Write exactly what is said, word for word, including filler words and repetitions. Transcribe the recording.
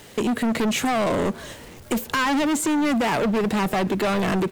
that you can control. If I had a senior, that would be the path I'd be going on.